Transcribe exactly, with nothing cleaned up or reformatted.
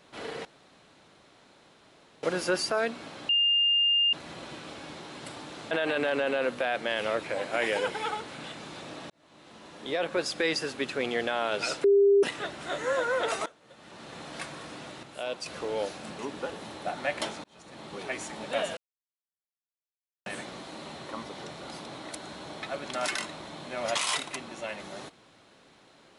What is this side? No, no, no, no, no, no, Batman. Okay, I get it. You gotta put spaces between your nas. That's cool. That mechanism is just enticing the best. I would not know how to keep in designing that.